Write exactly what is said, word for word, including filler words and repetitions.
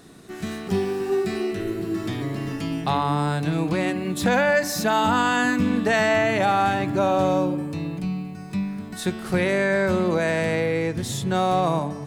On a winter Sunday I go to clear away the snow.